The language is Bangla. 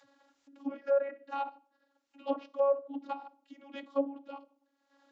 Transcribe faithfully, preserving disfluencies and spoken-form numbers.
নইলে রেডটা লস্কর কোথা কি দূরে খবর দাও।